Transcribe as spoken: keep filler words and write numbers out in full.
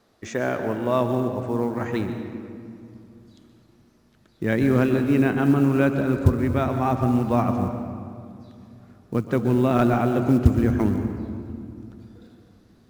والله غفور رحيم. يا أيها الذين آمنوا لا تأكلوا الربا أضعافا مضاعفة واتقوا الله لعلكم تفلحون.